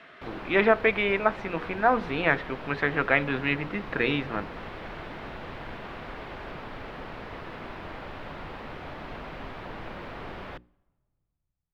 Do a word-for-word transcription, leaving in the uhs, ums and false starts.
E eu já peguei ele assim no finalzinho. Acho que eu comecei a jogar em dois mil e vinte e três, mano.